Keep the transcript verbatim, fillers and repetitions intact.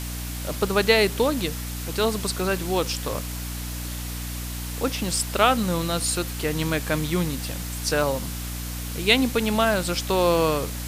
подводя итоги, хотелось бы сказать вот что. Очень странный у нас все-таки аниме-комьюнити в целом. Я не понимаю, за что